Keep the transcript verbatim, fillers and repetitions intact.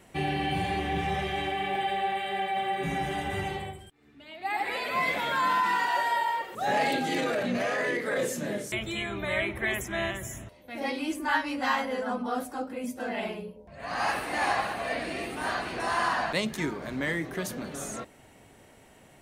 Thank you and Merry Christmas! Thank you, Merry Christmas! Feliz Navidad de Don Bosco Cristo Rey! Gracias! Feliz Navidad! Thank you and Merry Christmas!